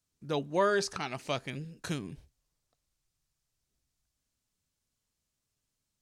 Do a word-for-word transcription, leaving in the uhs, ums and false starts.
the worst kind of fucking coon.